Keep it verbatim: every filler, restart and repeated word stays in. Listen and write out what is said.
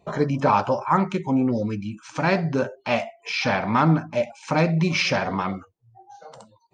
accreditato anche con i nomi di Fred E. Sherman e Freddie Sherman.